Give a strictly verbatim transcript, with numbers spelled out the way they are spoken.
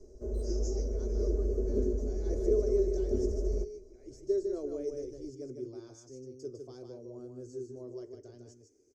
I feel like in Dynasty, there's no way that he's going to be lasting to the five oh one. This is more of like a Dynasty.